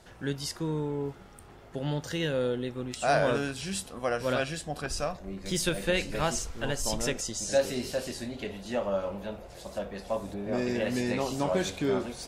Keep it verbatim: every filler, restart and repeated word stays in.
Le disco pour montrer euh, l'évolution. Ah, euh, juste, voilà, je voilà. voudrais juste montrer ça. Oui, qui se fait grâce à la six axis. Ça, c'est Sony qui a dû dire euh, on vient de sortir la P S trois, vous devez intégrer la six axis. N'empêche que